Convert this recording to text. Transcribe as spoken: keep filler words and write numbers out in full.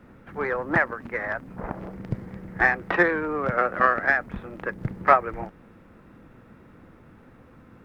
we'll never get, and two uh, are absent that probably won't